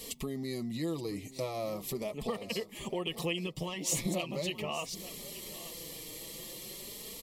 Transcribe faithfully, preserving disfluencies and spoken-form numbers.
premium yearly uh, for that place. Or to clean the place. That's how much it costs.